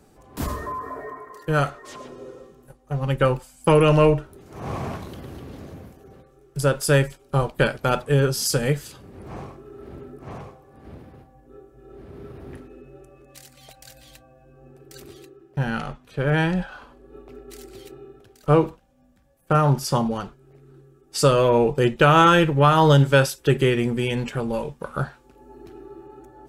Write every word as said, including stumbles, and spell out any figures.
Yeah. I want to go photo mode. Is that safe? Okay, that is safe. Okay. Oh, found someone. So, they died while investigating the interloper.